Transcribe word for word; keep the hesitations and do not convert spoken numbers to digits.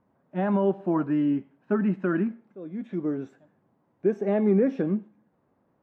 ammo for the thirty thirty. So YouTubers, this ammunition